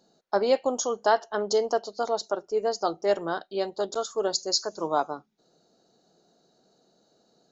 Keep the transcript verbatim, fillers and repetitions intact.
Havia consultat amb gent de totes les partides del terme i amb tots els forasters que trobava.